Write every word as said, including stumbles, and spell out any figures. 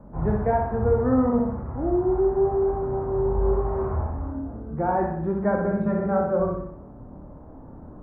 Just got to the room. Ooh. Guys, just got done checking out the hotel.